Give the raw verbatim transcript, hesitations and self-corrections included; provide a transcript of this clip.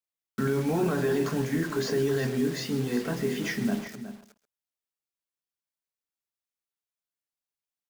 Le môme avait répondu que ça irait mieux s'il n'y avait pas ces fichues maths.